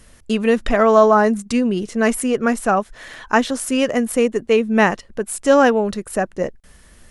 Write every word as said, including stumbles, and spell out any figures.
Even if parallel lines do meet and I see it myself, I shall see it and say that they've met, but still I won't accept it.